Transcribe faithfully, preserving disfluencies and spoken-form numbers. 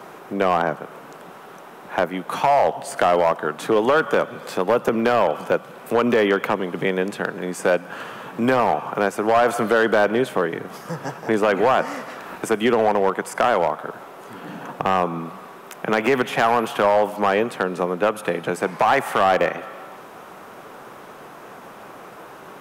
No, I haven't. Have you called Skywalker to alert them, to let them know that one day you're coming to be an intern? And he said, no. And I said, well, I have some very bad news for you. And he's like, what? I said, you don't want to work at Skywalker. Um, and I gave a challenge to all of my interns on the dub stage. I said, by Friday,